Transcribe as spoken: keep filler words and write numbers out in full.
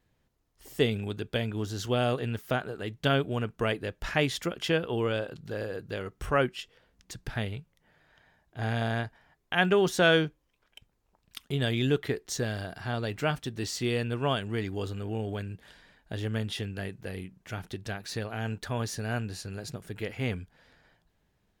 thing with the Bengals as well, in the fact that they don't want to break their pay structure or uh, their their approach to paying. Uh, and also, you know, you look at uh, how they drafted this year, and the writing really was on the wall when, as you mentioned, they, they drafted Dax Hill and Tyson Anderson. Let's not forget him.